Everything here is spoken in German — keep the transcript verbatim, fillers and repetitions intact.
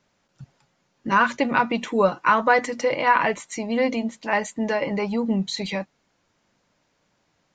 Nach dem Abitur arbeitete er als Zivildienstleistender in der Jugendpsychiatrie.